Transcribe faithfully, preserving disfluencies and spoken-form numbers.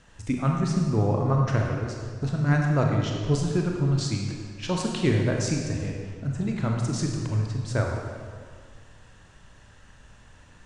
The unwritten law among travellers that a man's luggage deposited upon a seat shall secure that seat to him until he comes to sit upon it himself.